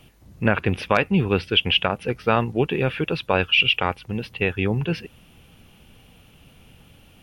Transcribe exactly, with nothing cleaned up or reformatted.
Nach dem zweiten juristischen Staatsexamen wurde er für das Bayerische Staatsministerium des